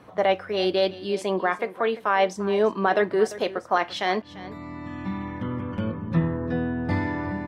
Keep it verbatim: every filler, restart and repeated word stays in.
that I created using Graphic forty-five's new Mother Goose paper collection.